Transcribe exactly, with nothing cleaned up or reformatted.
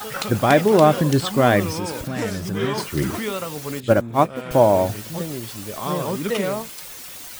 The Bible often describes this plan as a mystery, but Apostle Paul